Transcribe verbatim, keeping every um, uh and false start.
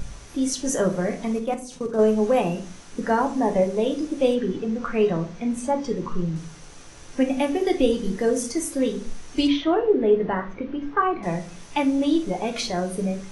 Feast was over, and the guests were going away. The godmother laid the baby in the cradle and said to the queen, "Whenever the baby goes to sleep, be sure you lay the basket beside her and leave the eggshells in it.